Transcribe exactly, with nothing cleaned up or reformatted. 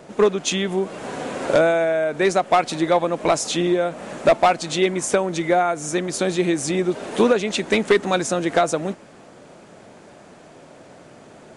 produtivo, é, desde a parte de galvanoplastia, da parte de emissão de gases, emissões de resíduos, tudo a gente tem feito uma lição de casa muito